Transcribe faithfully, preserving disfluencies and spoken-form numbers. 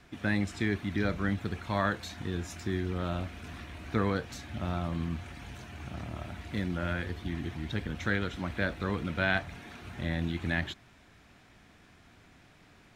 Things too, if you do have room for the cart, is to uh, throw it um, uh, in the, if you if you're taking a trailer or something like that, throw it in the back, and you can actually